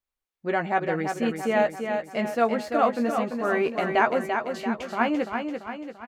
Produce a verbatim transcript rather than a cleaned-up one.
We don't have we the don't receipts have the yet. yet. And so we're and just so going to open this inquiry, and that was that was to try and